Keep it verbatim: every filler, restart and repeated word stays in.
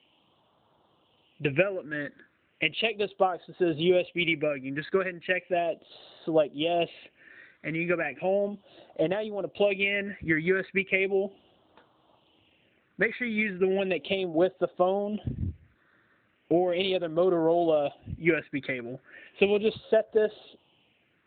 development, and check this box that says U S B debugging. Just go ahead and check that, select yes, and you can go back home. And now you want to plug in your U S B cable. Make sure you use the one that came with the phone or any other Motorola U S B cable. So we'll just set this